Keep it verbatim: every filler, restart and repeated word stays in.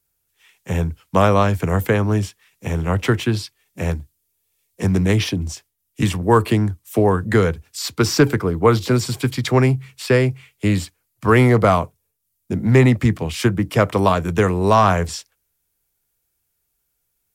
and my life and our families and in our churches and in the nations. He's working for good. Specifically, what does Genesis fifty twenty say? He's bringing about that many people should be kept alive, that their lives